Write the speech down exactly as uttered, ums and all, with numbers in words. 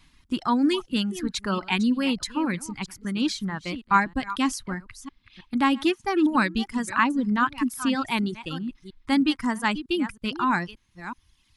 The only things which go any way towards an explanation of it are but guesswork, and I give them more because I would not conceal anything than because I think they are